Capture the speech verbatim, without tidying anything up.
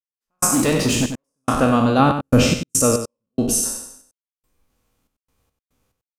fast identisch mit der Marmelade verschießt das Obst.